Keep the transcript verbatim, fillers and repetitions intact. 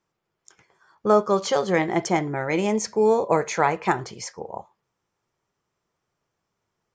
Local children attend Meridian School or Tri-County School.